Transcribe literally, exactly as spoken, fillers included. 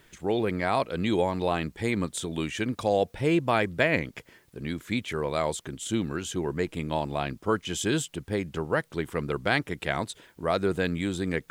It's rolling out a new online payment solution called Pay by Bank. The new feature allows consumers who are making online purchases to pay directly from their bank accounts rather than using a